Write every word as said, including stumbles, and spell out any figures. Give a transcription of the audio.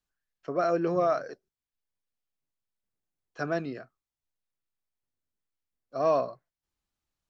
فبقى اللي هو تمانية. اه